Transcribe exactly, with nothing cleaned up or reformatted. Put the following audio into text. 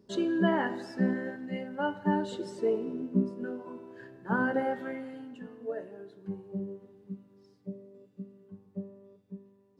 She laughs and they love how she sings. No, not every angel wears wings.